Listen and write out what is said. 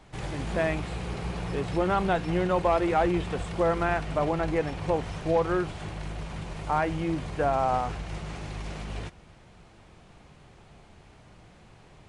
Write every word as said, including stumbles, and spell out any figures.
in tanks is when I'm not near nobody, I use the square mat, but when I get in close quarters, I use the